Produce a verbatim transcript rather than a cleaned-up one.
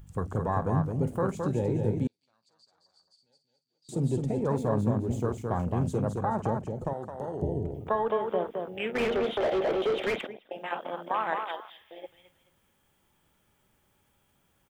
for kebabbing. But first today, the B some details on new research findings in a project called BOLD. BOLD is a new research study that just recently came out in March.